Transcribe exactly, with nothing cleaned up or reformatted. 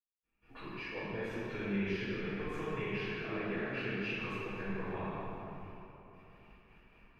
Uczuć oddechu tylniejszy do nieco cudniejszych, ale jakże cicho spotęgowano.